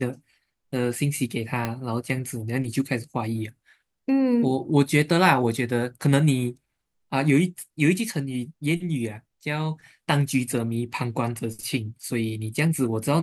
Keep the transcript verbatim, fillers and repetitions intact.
的呃信息给他，然后这样子，然后你就开始怀疑了。嗯我我觉得啦，我觉得可能你啊、有一有一句成语谚语啊，叫"当局者迷，旁观者清"，所以你这样子，我知道